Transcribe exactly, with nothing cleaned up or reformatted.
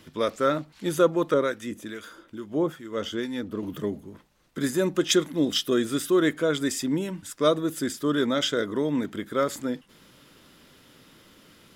теплота и забота о родителях, любовь и уважение друг к другу. Президент подчеркнул, что из истории каждой семьи складывается история нашей огромной, прекрасной